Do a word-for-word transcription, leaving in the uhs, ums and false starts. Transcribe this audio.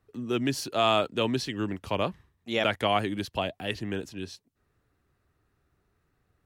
the miss. Uh, they were missing Ruben Cotter. Yeah, that guy who could just play eighty minutes and just